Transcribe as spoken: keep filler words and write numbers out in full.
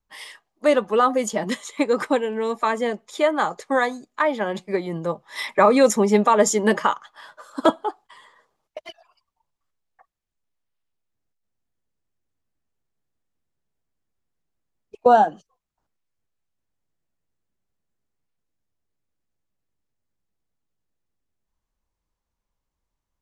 为了不浪费钱的这个过程中，发现天呐，突然爱上了这个运动，然后又重新办了新的卡。习惯。